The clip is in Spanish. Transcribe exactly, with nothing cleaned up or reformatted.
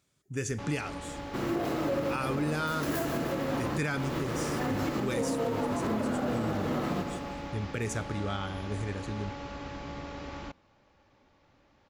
desempleados. Habla de trámites, de impuestos, de servicios públicos, de empresa privada, de generación de empleo.